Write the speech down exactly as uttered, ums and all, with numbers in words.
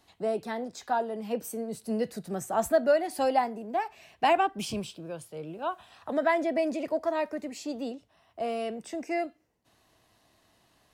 ve kendi çıkarlarının hepsinin üstünde tutması aslında böyle söylendiğinde berbat bir şeymiş gibi gösteriliyor. Ama bence bencillik o kadar kötü bir şey değil. E, çünkü